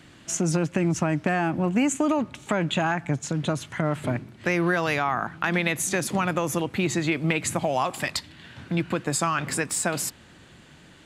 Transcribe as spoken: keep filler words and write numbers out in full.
Or things like that. Well, these little fur jackets are just perfect. They really are. I mean, it's just one of those little pieces that makes the whole outfit when you put this on, because it's so